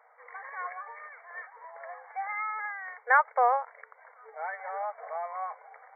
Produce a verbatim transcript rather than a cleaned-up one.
Napa? Ayo, tolong.